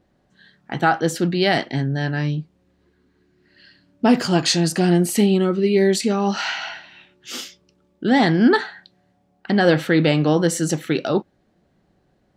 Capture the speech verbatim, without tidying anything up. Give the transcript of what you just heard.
I thought this would be it, and then I... My collection has gone insane over the years, y'all. Then, another free bangle. This is a free oak.